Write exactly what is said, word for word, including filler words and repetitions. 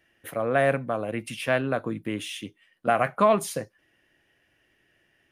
fra l'erba, la reticella coi pesci. La raccolse